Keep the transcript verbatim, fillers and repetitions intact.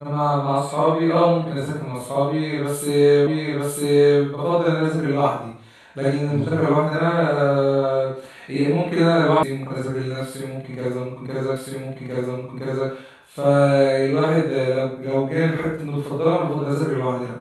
أنا مع أصحابي آه ممكن أذاكر مع أصحابي، بس بس بافضّل إن أنا أذاكر لوحدي، لكن المذاكرة لوحدي أنا آآ ي ممكن أنا لوحدي ممكن أذاكر لنفسي، ممكن كذا، ممكن كذا، نفسي ممكن كذا، ممكن كذا، فالواحد لو لو جه لحتّة إنه يفضّلها، أنا بافضّل أذاكر لوحدي.